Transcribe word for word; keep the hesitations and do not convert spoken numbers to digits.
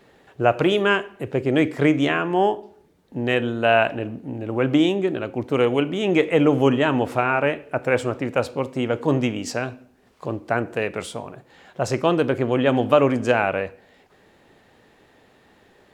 La prima è perché noi crediamo nel, nel, nel well-being, nella cultura del well-being, e lo vogliamo fare attraverso un'attività sportiva condivisa con tante persone. La seconda è perché vogliamo valorizzare